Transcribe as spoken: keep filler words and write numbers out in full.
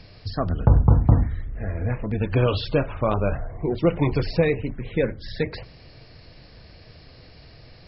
Sutherland. Uh, that will be the girl's stepfather. He was written to say he'd be here at six.